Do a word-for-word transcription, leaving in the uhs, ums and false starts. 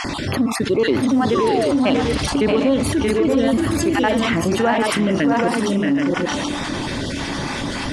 수들을 성화들을 해 일본의 술집은 제가 자주 하시는 만큼